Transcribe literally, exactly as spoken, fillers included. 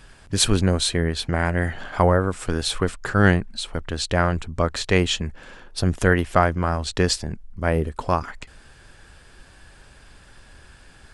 This was no serious matter. However, for the swift current swept us down to Buck Station, some thirty-five miles distant, by eight o'clock.